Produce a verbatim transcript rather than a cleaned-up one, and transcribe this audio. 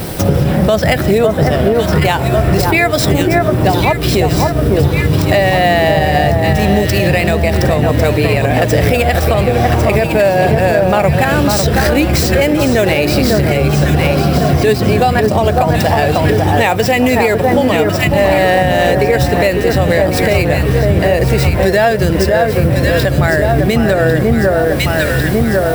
Het was echt heel gezellig. Ja, de sfeer was goed. De hapjes, uh, die moet iedereen ook echt komen proberen. Het ging echt van, ik heb uh, uh, Marokkaans, Grieks en Indonesisch gegeten. Dus je kan echt alle kanten uit. Nou ja, we zijn nu weer begonnen. Uh, de eerste band is alweer aan het spelen. Uh, het is beduidend, uh, zeg maar, minder, minder, minder, minder.